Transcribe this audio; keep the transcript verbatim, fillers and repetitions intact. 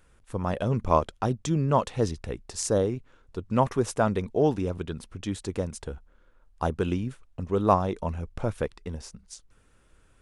For my own part, I do not hesitate to say that notwithstanding all the evidence produced against her, I believe and rely on her perfect innocence.